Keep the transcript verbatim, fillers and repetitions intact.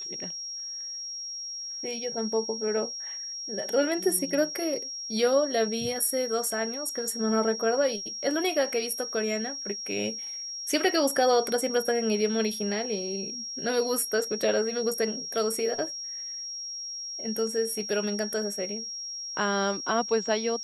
final. Sí, yo tampoco, pero la- realmente sí creo que yo la vi hace dos años, creo si mal no recuerdo, y es la única que he visto coreana porque siempre que he buscado otras siempre están en idioma original y no me gusta escuchar así, me gustan traducidas. Entonces sí, pero me encanta esa serie. Ah, ah, pues hay